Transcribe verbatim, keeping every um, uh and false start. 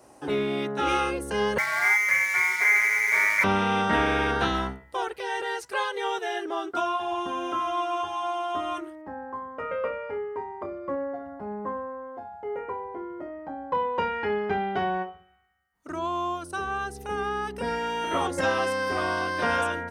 Porque eres cráneo del montón. Rosas fragantes. Rosas fragantes.